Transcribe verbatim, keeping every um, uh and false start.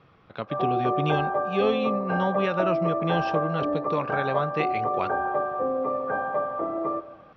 Capítulo de opinión, y hoy no voy a daros mi opinión sobre un aspecto relevante en cuanto